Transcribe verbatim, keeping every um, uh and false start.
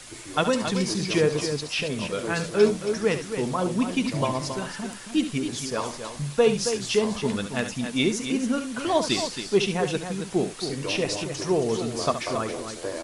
I went to Missus Jervis's chamber, and oh dreadful, my wicked master had hid himself, base gentleman as he is, in her closet, where she has a few books in chest of drawers and such like.